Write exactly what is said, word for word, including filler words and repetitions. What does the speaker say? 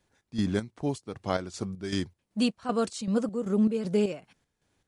diýilen poster paýlaşyldy. Dip habarçymyz gurrun berdi.